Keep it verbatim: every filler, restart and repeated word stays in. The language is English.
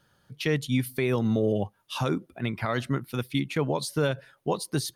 Do you feel more hope and encouragement for the future? What's the what's the